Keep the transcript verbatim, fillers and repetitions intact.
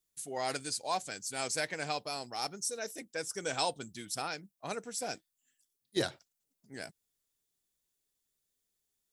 for out of this offense. Now, is that going to help Allen Robinson? I think that's going to help in due time. one hundred percent. Yeah. Yeah.